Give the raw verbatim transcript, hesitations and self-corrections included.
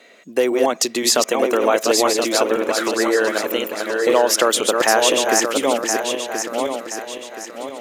they want to do something with their life, they want to do something with their career, and I think it all starts with a passion, because if you don't